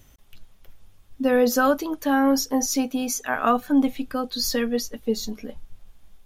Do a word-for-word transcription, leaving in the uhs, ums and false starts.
The resulting towns and cities are often difficult to service efficiently.